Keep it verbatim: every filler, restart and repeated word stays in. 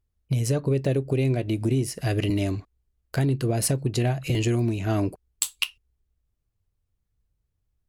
neeza kuba etarikurenga degrees abiri n'emwe kandi nitubaasa kugira enjura omu ihangwe.